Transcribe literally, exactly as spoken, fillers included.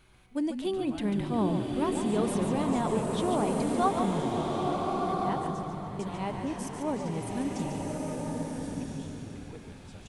When the king returned home, Graciosa ran out with joy to welcome him. And after it had to be explored in his hunting.